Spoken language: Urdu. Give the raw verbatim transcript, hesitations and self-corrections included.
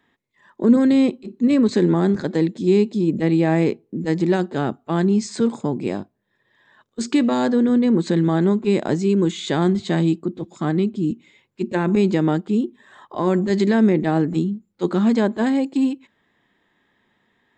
انہوں نے اتنے مسلمان قتل کیے کہ دریائے دجلہ کا پانی سرخ ہو گیا۔ اس کے بعد انہوں نے مسلمانوں کے عظیم الشان شاہی کتب خانے کی کتابیں جمع کی اور دجلہ میں ڈال دیں، تو کہا جاتا ہے کہ